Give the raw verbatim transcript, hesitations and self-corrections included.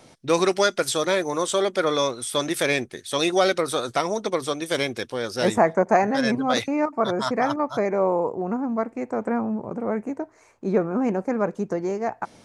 Dos grupos de personas en uno solo, pero lo, son diferentes. Son iguales, pero son- están juntos, pero son diferentes, pues, o sea, hay Exacto, está en el diferentes mismo países. río, por decir algo, pero unos en un barquito, otros en un- otro barquito, y yo me imagino que el barquito llega